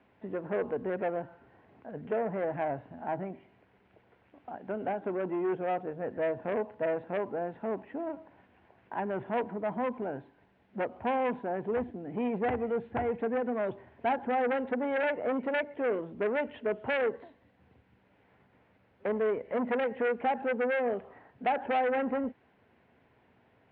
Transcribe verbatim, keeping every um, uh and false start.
of hope that dear Brother uh, Joe here has. I think, I don't, that's the word you use a lot, isn't it? There's hope, there's hope, there's hope, sure. And there's hope for the hopeless. But Paul says, listen, he's able to save to the uttermost. That's why I went to the intellectuals, the rich, the poets, in the intellectual capital of the world. That's why I went in